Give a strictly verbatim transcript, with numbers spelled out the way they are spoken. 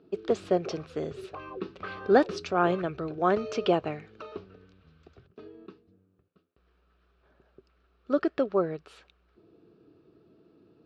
Repeat the sentences. Let's try number one together. Look at the words.